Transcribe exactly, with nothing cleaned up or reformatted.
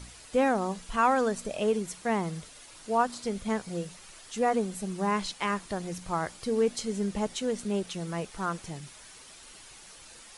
Daryl, powerless to aid his friend, watched intently, dreading some rash act on his part to which his impetuous nature might prompt him.